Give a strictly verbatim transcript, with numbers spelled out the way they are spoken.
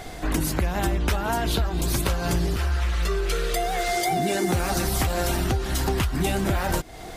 Пускай, пожалуйста. Мне нравится, мне нравится.